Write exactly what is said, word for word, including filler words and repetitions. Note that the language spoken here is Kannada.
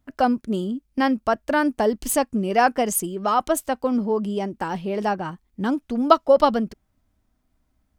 ಕಂಪ್ನಿ ನನ್ ಪತ್ರನ್ ತಲ್ಪಿಸಕ್ ನಿರಾಕರ್ಸಿ ವಾಪಸ್ ತಕೊಂಡ್ ಹೋಗಿ ಅಂತ ಹೇಳ್ದಾಗ ನಂಗ್ ತುಂಬಾ ಕೋಪ ಬಂತು.